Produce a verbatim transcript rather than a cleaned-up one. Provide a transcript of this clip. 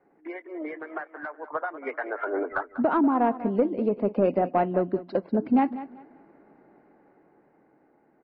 የመማር ፍላጎት በጣም እየቀነሰ ነው የመጣው። በአማራ ክልል እየተካሄደ ባለው ግጭት ምክንያት